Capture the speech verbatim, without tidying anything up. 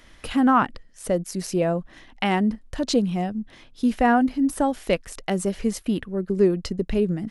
"Cannot," said Soussio, and, touching him, he found himself fixed as if his feet were glued to the pavement.